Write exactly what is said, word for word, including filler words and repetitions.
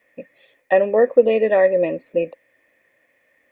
And work-related arguments lead